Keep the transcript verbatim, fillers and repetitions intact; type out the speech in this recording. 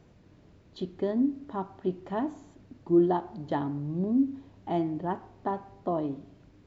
Chicken Paprikas Gulab Jamun and Ratatouille